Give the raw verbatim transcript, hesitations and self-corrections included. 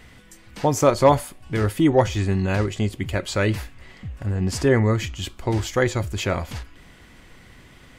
Once that's off, there are a few washers in there which need to be kept safe, and then the steering wheel should just pull straight off the shaft.